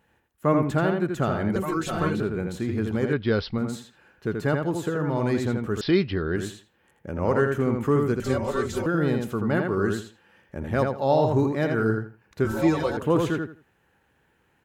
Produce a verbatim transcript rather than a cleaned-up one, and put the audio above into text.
From time to time, the First Presidency has made adjustments to temple ceremonies and procedures in order to improve the temple experience for members and help all who enter to feel a closer